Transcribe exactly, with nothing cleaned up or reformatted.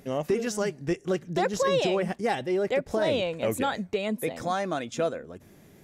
They just like they like they They're just playing. enjoy. Yeah, they like They're to play. They're playing. It's okay. not dancing. They climb on each other like.